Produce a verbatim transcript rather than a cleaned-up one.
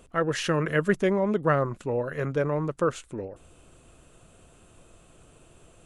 I was shown everything on the ground floor and then on the first floor.